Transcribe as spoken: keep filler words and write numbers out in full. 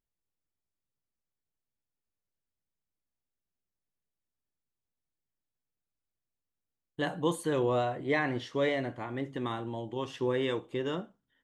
لا بص، هو يعني شوية أنا اتعاملت مع الموضوع شوية وكده.